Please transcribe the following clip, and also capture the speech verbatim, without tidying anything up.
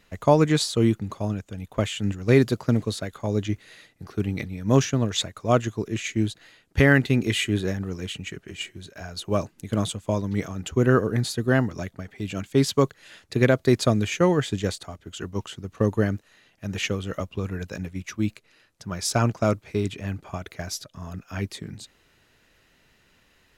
psychologist, so you can call in with any questions related to clinical psychology, including any emotional or psychological issues, parenting issues, and relationship issues as well. You can also follow me on Twitter or Instagram or like my page on Facebook to get updates on the show or suggest topics or books for the program. And the shows are uploaded at the end of each week to my SoundCloud page and podcast on iTunes.